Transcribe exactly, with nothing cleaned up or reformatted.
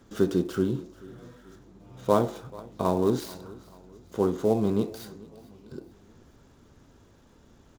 fifty-three, five hours, forty-four minutes,